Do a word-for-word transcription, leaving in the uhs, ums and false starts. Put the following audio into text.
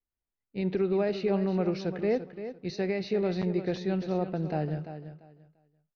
Introdueixi el número secret i segueixi les indicacions de la pantalla.